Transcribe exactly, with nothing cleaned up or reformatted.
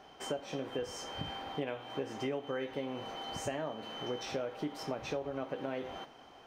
exception of this, you know, this deal-breaking sound, which uh, keeps my children up at night.